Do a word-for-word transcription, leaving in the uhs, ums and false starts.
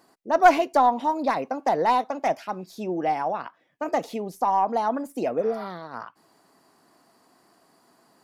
แล้วไปให้จองห้องใหญ่ตั้งแต่แรกตั้งแต่ทำคิวแล้วอะตั้งแต่คิวซ้อมแล้วมันเสียเวลา